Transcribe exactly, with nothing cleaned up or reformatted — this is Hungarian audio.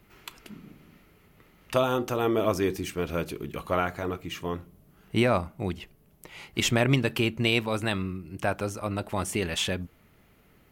Talán, talán azért is, mert hát, hogy a Kalákának is van. Ja, úgy. És mert mind a két név az nem, tehát az, annak van szélesebb